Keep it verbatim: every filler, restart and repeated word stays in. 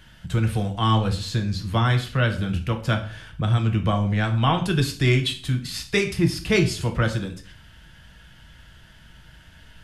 twenty-four hours since Vice President Doctor Mahamudu Bawumia mounted the stage to state his case for president.